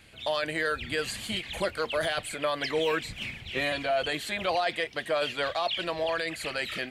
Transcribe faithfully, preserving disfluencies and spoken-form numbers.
on here gives heat quicker perhaps than on the gourds, and uh, they seem to like it because they're up in the morning so they can